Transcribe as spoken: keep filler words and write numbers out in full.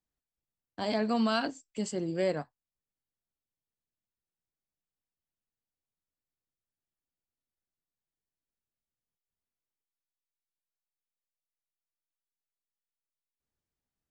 Hay algo más que se libera.